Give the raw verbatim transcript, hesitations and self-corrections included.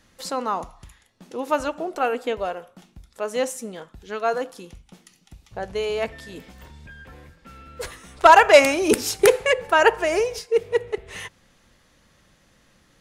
Opcional. Eu vou fazer o contrário aqui agora. Fazer assim, ó. Jogada aqui. Cadê aqui? Parabéns! Parabéns!